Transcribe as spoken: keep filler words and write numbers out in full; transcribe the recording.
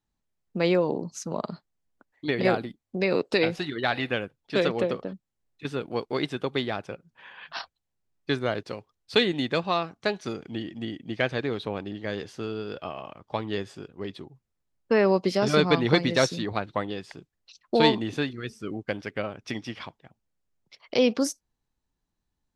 没有什么，没有没有压力没有，啊，对是有压力的人，就是我都，对对对。就是我我一直都被压着，就是那一种。所以你的话，这样子你，你你刚才对我说嘛，你应该也是呃逛夜市为主，对，我比较喜欢因为你会比逛夜市。较喜欢逛夜市，所以我你是因为食物跟这个经济考量。诶，不是